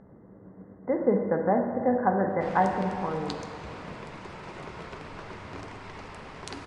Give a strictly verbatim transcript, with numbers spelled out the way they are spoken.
This is the best color that I can find.